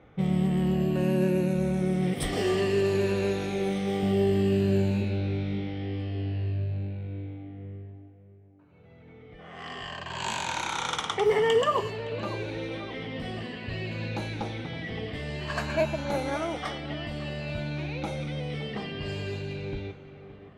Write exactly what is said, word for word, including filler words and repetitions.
เป็นอะไรลูกไม่เป็นไรลูก